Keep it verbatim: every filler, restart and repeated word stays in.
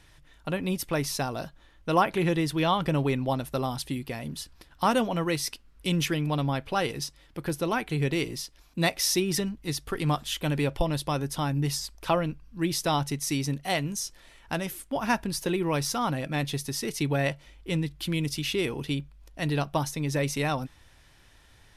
I don't need to play Salah. The likelihood is we are going to win one of the last few games. I don't want to risk injuring one of my players, because the likelihood is next season is pretty much going to be upon us by the time this current restarted season ends. And if what happens to Leroy Sané at Manchester City, where in the Community Shield he ended up busting his A C L,